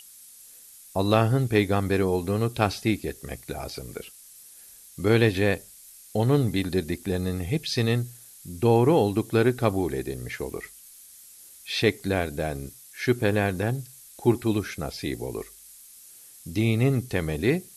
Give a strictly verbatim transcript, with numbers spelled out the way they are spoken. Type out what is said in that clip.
Allah'ın peygamberi olduğunu tasdik etmek lazımdır. Böylece onun bildirdiklerinin hepsinin doğru oldukları kabul edilmiş olur. Şeklerden, şüphelerden kurtuluş nasip olur. Dinin temeli